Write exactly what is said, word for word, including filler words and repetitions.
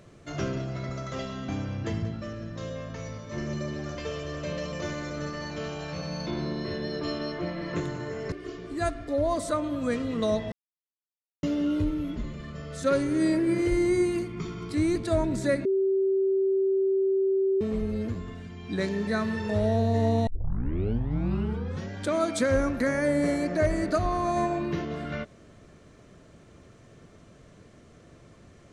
一顆心永樂，誰只裝飾，寧任我在長期地拖。